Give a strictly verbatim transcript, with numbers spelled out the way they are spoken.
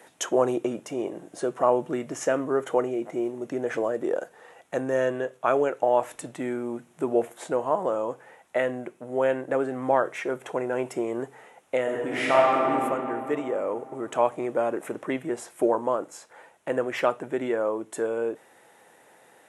twenty eighteen, so probably December of twenty eighteen with the initial idea. And then I went off to do The Wolf of Snow Hollow, and when that was in March of twenty nineteen, and we shot the Roof Under video. We were talking about it for the previous four months, and then we shot the video to